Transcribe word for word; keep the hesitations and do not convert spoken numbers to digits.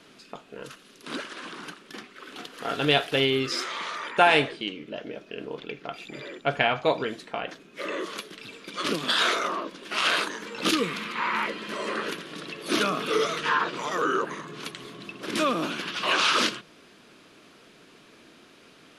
Fuck no. Alright, let me up, please. Thank you. Let me up in an orderly fashion. Okay, I've got room to kite.